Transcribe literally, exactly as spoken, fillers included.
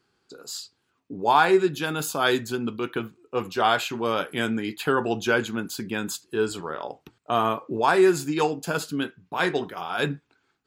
Why the genocides in the book of, of Joshua and the terrible judgments against Israel? Uh, why is the Old Testament Bible God